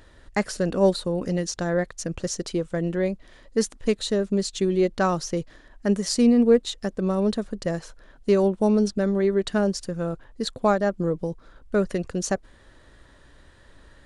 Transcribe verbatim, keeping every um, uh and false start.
Excellent also in its direct simplicity of rendering is the picture of Miss Juliet Darcy, and the scene in which, at the moment of her death, the old woman's memory returns to her is quite admirable, both in concept